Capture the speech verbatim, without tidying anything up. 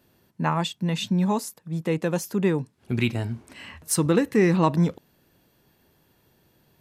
Náš dnešní host, vítejte ve studiu. Dobrý den. Co byly ty hlavní